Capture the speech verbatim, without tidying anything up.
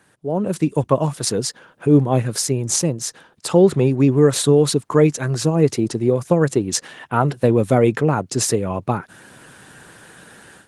One of the upper officers, whom I have seen since, told me we were a source of great anxiety to the authorities, and they were very glad to see our back.